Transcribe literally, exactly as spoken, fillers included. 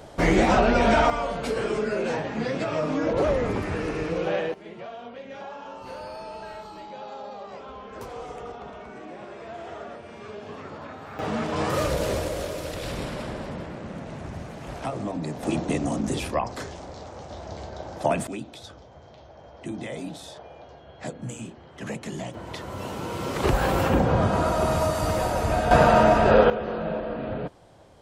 How long have we been on this rock? Five weeks? Two days? Help me to recollect.